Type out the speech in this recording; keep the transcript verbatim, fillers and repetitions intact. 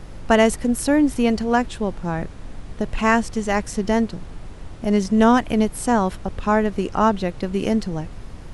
But as concerns the intellectual part, the past is accidental, and is not in itself a part of the object of the intellect.